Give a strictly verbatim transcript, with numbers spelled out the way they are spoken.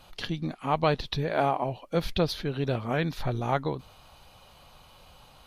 Kriegen arbeitete er auch öfters für Reedereien, Verlage